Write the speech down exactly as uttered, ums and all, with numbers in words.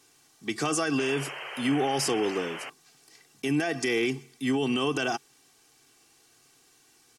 Because I live, you also will live. In that day, you will know that I